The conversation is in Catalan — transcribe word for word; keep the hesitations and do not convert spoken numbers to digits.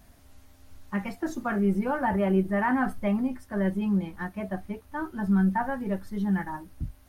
Aquesta supervisió la realitzaran els tècnics que designe a aquest efecte l'esmentada Direcció General.